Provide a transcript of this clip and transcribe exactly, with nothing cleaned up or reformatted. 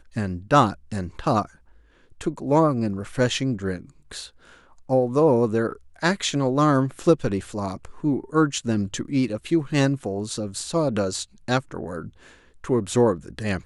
and Dot and Tot took long and refreshing drinks, although their action alarmed Flippity-Flop, who urged them to eat a few handfuls of sawdust afterward to absorb the dampness.